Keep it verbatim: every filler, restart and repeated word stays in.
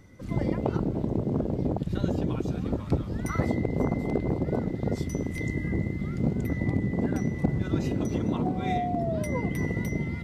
上次骑马骑的挺爽的。啊，这都骑个平马贵。